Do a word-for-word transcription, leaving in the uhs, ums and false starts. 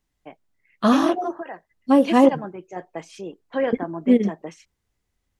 で、意あ外とほら、あ、はいはい。テスラも出ちゃったし、トヨタも出ちゃったし、